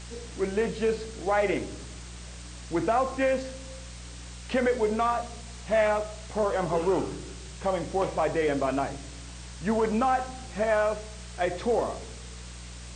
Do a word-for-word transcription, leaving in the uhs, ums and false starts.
religious writing. Without this, Kemet would not have Per-em-Heru coming forth by day and by night. You would not have a Torah.